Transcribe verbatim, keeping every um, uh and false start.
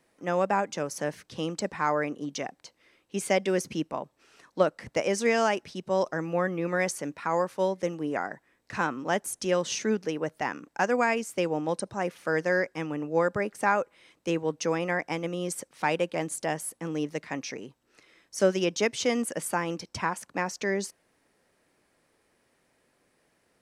know about Joseph came to power in Egypt, he said to his people, "Look, the Israelite people are more numerous and powerful than we are. Come, let's deal shrewdly with them. Otherwise, they will multiply further, and when war breaks out, they will join our enemies, fight against us, and leave the country." So the Egyptians assigned taskmasters